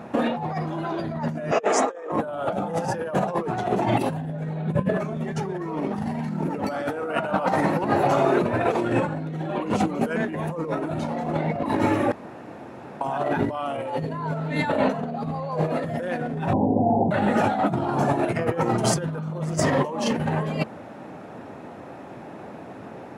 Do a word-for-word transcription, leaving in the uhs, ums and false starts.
extend uh, necessary apology to the Maere and our people, which will then be followed uh, by then uh, to set the process in motion.